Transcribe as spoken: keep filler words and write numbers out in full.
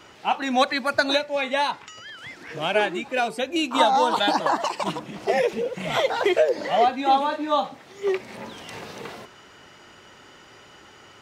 આપણી મોટી પતંગ લેતો હોય જા. મારા દીકરાઓ સગી ગયા બોલ રાતો. આવા દિયો આવા દિયો.